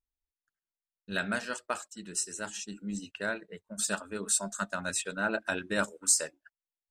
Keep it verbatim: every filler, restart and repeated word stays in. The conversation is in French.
La majeure partie de ses archives musicales est conservée au Centre international Albert Roussel.